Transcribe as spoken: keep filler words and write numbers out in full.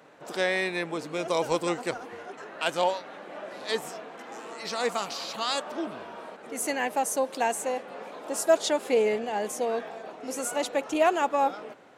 Tränen muss man da verdrücken. Also es ist einfach schade drum. Die sind einfach so klasse. Das wird schon fehlen. Also muss es respektieren, aber